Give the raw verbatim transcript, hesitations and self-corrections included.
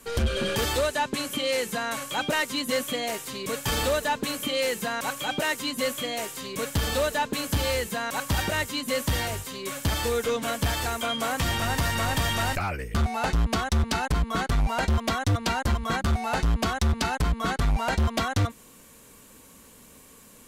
Toda princesa lá pra dezessete. Toda princesa lá pra dezessete. Toda princesa lá pra dezessete. Acordou, manda cama, mano, mano, mano, mano. Dale. Mano, mano, mano, mano, mano, mano, mano, mano, mano, mano, mano, mano, mano, mano.